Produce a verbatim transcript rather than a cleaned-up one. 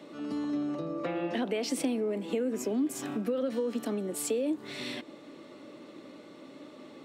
Radijsjes zijn gewoon heel gezond, boordevol vitamine C.